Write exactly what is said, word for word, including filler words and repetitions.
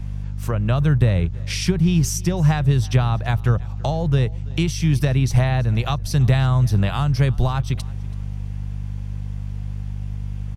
for another day. Should he still have his job after all the issues that he's had and the ups and downs and the Andre Blachik